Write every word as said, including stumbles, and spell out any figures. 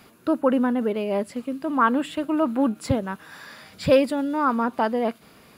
তো পরিমাণে বেড়ে গেছে, কিন্তু মানুষ সেগুলো বুঝছে না। সেই জন্য আমার তাদের এক